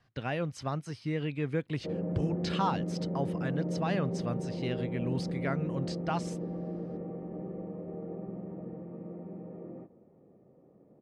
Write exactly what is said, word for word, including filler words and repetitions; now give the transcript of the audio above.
dreiundzwanzigjährige wirklich brutalst auf eine zweiundzwanzigjährige losgegangen und das